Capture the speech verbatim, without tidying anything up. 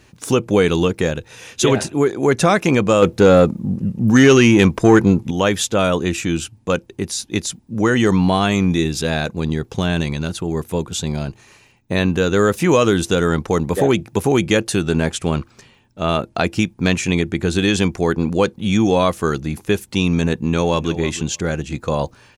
flip way to look at it. So yeah. we're, we're talking about uh, really important lifestyle issues, but it's it's where your mind is at when you're planning, and that's what we're focusing on. And uh, there are a few others that are important. Before yeah. we before we get to the next one, uh, I keep mentioning it because it is important. What you offer, the fifteen minute no obligation no strategy call,